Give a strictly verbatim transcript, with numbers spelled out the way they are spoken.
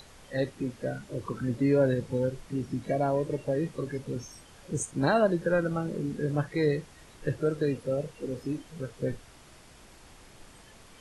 ética o cognitiva de poder criticar a otro país, porque pues es nada literal, es más, es más que es peor que dictador, pero sí respeto.